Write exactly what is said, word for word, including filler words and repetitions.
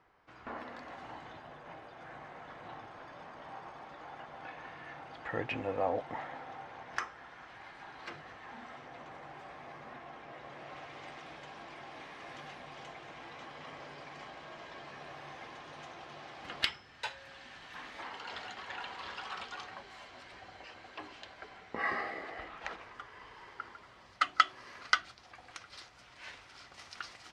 It's purging it out.